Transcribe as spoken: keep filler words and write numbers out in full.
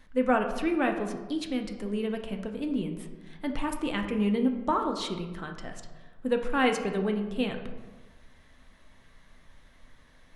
They brought up three rifles and each man took the lead of a camp of Indians, and passed the afternoon in a bottle shooting contest, with a prize for the winning camp.